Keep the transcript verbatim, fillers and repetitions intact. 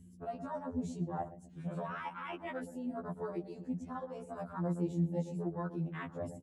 but I don't know who she was. So I, I'd never seen her before, but you could tell based on the conversations that she's a working actress.